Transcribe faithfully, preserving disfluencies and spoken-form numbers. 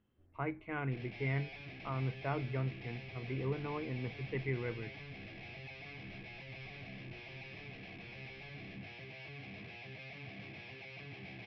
Pike County began on the south junction of the Illinois and Mississippi Rivers.